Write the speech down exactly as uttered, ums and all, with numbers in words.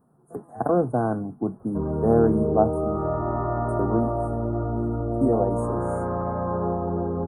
The caravan would be very lucky to reach the oasis.